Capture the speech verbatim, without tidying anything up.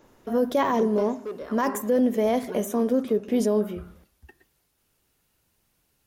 L'avocat allemand Max Donnevert est sans doute le plus en vue.